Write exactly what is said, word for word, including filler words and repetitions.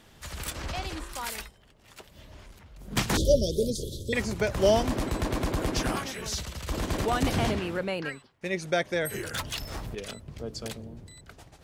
Enemy spotted. Oh my goodness. Phoenix is bit long. One enemy remaining. Phoenix is back there. Here. Yeah, right side of one.